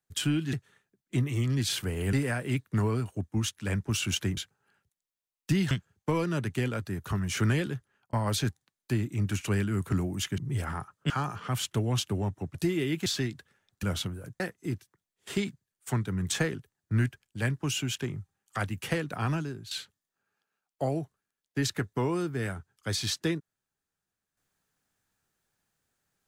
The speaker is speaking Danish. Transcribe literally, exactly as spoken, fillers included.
tydeligt en enlig svale. Det er ikke noget robust landbrugssystem. De, både når det gælder det konventionelle, og også det industrielle økologiske, vi har, har haft store, store problemer. Det er ikke set, eller så videre. Det er et helt fundamentalt nyt landbrugssystem, radikalt anderledes, og det skal både være resistent